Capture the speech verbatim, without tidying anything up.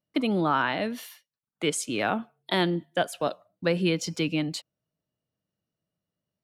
Marketing Live this year, and that's what we're here to dig into.